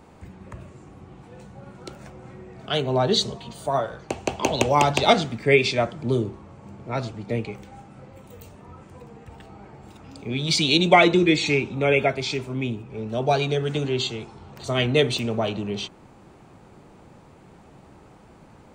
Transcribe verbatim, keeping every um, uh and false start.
I ain't gonna lie, this look fire. I don't know why. I just, I just be creating shit out the blue. I just be thinking. When you see anybody do this shit, you know they got this shit from me. And nobody never do this shit. Because I ain't never seen nobody do this shit.